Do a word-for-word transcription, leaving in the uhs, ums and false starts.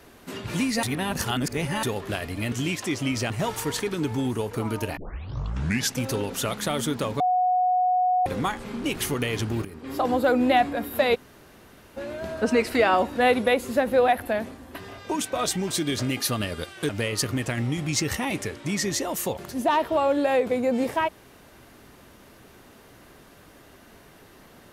Lisa Sinaar gaan het W H-opleiding en het liefst is Lisa helpt verschillende boeren op hun bedrijf. Titel op zak zou ze het ook al maar niks voor deze boerin. Het is allemaal zo nep en fake. Dat is niks voor jou. Nee, die beesten zijn veel echter. Poespas moet ze dus niks van hebben. Bezig met haar Nubische geiten, die ze zelf fokt. Ze zijn gewoon leuk. Die geiten